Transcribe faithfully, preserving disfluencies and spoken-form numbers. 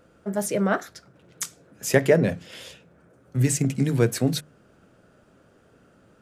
was ihr macht? Sehr gerne. Wir sind Innovations-